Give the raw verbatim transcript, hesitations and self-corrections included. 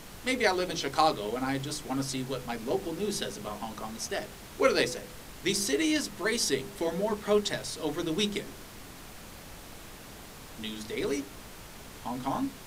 Maybe I live in Chicago and I just want to see what my local news says about Hong Kong instead. What do they say? The city is bracing for more protests over the weekend. News Daily? Hong Kong?